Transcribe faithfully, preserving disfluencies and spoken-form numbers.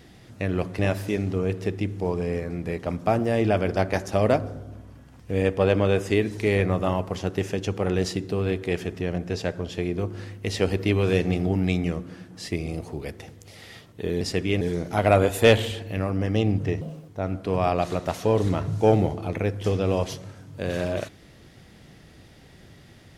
en los que haciendo este tipo de, de campaña, y la verdad que hasta ahora eh, podemos decir que nos damos por satisfechos por el éxito de que efectivamente se ha conseguido ese objetivo de ningún niño sin juguete. Eh, se viene a agradecer enormemente tanto a la plataforma como al resto de los eh,